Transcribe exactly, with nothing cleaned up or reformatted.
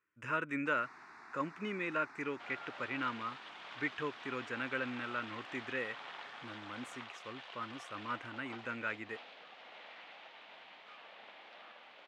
ನಿರ್ಧಾರದಿಂದ ಕಂಪ್ನಿ ಮೇಲಾಗ್ತಿರೋ ಕೆಟ್ಟ ಪರಿಣಾಮ, ಬಿಟ್ಟು ಹೋಗ್ತಿರೋ ಜನಗಳನ್ನೆಲ್ಲ ನೋಡ್ತಿದ್ರೆ ನನ್ನ ಮನಸ್ಸಿಗೆ ಸ್ವಲ್ಪನೂ ಸಮಾಧಾನ ಇಲ್ದಂಗಾಗಿದೆ.